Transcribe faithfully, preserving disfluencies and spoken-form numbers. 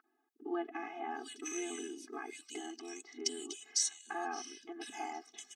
what I have really like dug into um, in the past